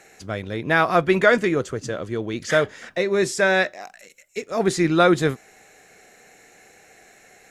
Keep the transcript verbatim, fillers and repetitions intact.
Mainly. Now, I've been going through your Twitter of your week. So it was uh, it, obviously loads of